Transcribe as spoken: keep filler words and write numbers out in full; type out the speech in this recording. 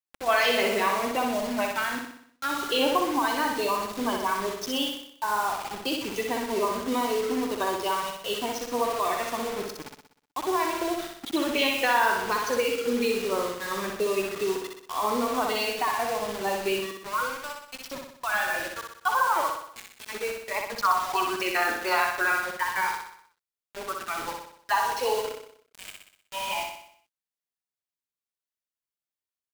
করাই লাগবে, আমার যা মনে হয়। কারণ এরকম হয় না যে অনেক সময় যে আমরা যে যে সিচুয়েশন হই, অনেক সময় এরকম হতে পারে যে আমি এখানে শিক্ষকতা করাটা সম্ভব হচ্ছে না, অথবা আমি তো শুরুতে একটা বাচ্চাদের স্কুল দিয়ে দিতে পারবো না, আমার তো একটু অন্যভাবে টাকা জমানো লাগবে, আমার তো কিছু করার লাগবে, একটা জব করবো যেটা আসলে আমি টাকা করতে পারবো। তার হচ্ছে